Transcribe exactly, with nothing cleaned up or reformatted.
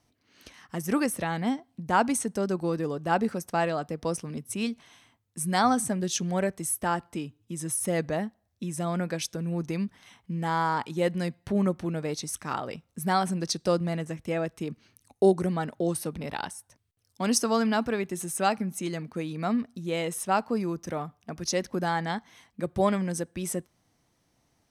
A s druge strane, da bi se to dogodilo, da bih ostvarila taj poslovni cilj, znala sam da ću morati stati iza sebe, iza onoga što nudim na jednoj puno, puno većoj skali. Znala sam da će to od mene zahtijevati ogroman osobni rast. Ono što volim napraviti sa svakim ciljem koji imam je svako jutro na početku dana ga ponovno zapisati